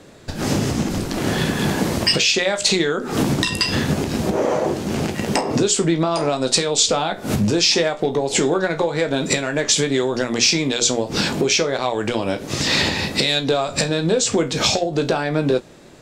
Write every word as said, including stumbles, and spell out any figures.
a shaft here. This would be mounted on the tailstock. This shaft will go through. We're going to go ahead and in our next video we're going to machine this, and we'll we'll show you how we're doing it. And uh, and then this would hold the diamond at